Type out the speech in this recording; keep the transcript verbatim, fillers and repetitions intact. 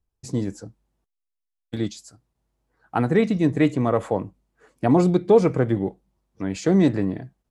снизится, увеличится. А на третий день третий марафон. Я, может быть, тоже пробегу, но еще медленнее.